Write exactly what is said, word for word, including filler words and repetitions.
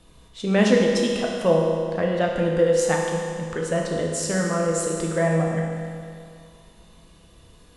She measured a teacupful, tied it up in a bit of sacking, and presented it ceremoniously to Grandmother.